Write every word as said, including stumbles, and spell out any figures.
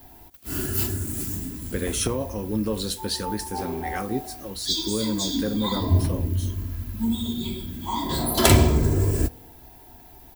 Per això, alguns dels especialistes en megàlits els situen en el terme d'arboçols.